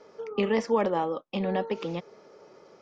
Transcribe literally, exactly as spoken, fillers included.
y resguardado en una pequeña